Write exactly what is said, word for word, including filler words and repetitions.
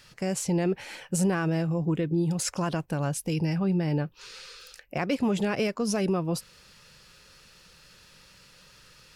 také synem známého hudebního skladatele stejného jména. Já bych možná i jako zajímavost